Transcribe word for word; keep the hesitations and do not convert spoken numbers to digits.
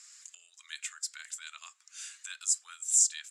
all the metrics backed that up. That is with Steph